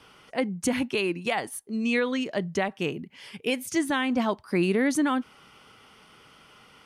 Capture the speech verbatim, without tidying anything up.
A decade. Yes, nearly a decade. It's designed to help creators and entrepreneurs